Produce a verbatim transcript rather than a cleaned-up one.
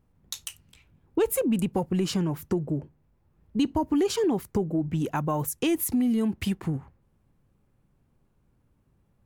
Wetin be the population of Togo? The population of Togo be about eight million people.